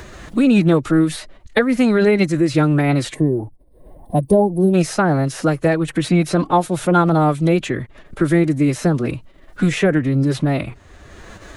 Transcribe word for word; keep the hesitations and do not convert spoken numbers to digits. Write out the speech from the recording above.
We need no proofs. Everything related to this young man is true. A dull, gloomy silence, like that which precedes some awful phenomena of nature, pervaded the assembly, who shuddered in dismay.